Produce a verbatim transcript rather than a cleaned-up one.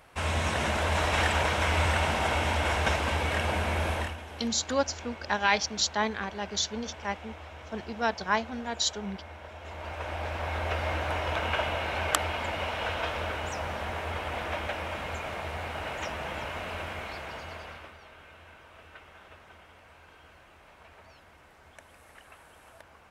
Im Sturzflug erreichen Steinadler Geschwindigkeiten von über dreihundert Stundenkilometern.